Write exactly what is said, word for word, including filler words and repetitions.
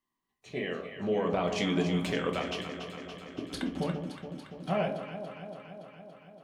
care more about you than you care about you. That's a good point. All right.